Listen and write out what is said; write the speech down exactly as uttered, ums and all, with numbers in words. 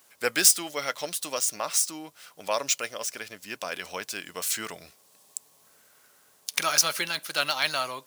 Wer bist du, woher kommst du, was machst du und warum sprechen ausgerechnet wir beide heute über Führung? Genau, erstmal vielen Dank für deine Einladung.